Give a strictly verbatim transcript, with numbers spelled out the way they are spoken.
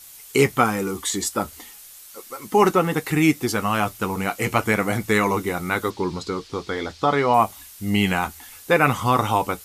epäilyksistä. Pohditaan niitä kriittisen ajattelun ja epäterveen teologian näkökulmasta, jotka teille tarjoaa minä, teidän harhaopettaja